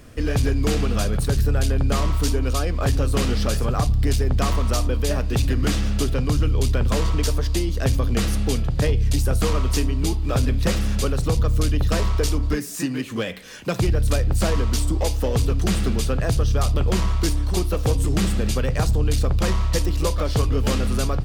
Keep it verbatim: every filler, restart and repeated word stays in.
elenden Nomenreim, jetzt wechseln einen Namen für den Reim, alter so ne Scheiße. Mal abgesehen davon, sag mir, wer hat dich gemischt? Durch dein Nuscheln und dein Rauschen, Digga, versteh ich einfach nix. Und hey, ich saß sogar nur zehn Minuten an dem Text, weil das locker für dich reicht, denn du bist ziemlich wack. Nach jeder zweiten Zeile bist du Opfer aus der Puste, musst dann erstmal schwer atmen und bist kurz davor zu husten. Hätte ich bei der ersten Runde nichts verpeilt, hätte ich locker schon gewonnen. Also sei mal